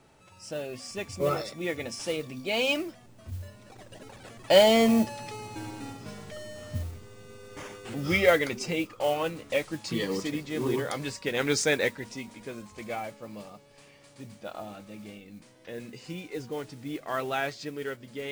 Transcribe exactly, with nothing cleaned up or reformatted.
So, six right. minutes, we are gonna save the game. And... we are gonna take on Ecruteak yeah, City Gym Leader. I'm just kidding. I'm just saying Ecruteak because it's the guy from uh, the, uh, the game. And he is going to be our last gym leader of the game.